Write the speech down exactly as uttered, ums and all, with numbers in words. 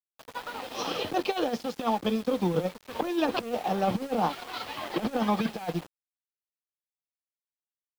Perché adesso stiamo per introdurre quella che è la vera, la vera novità di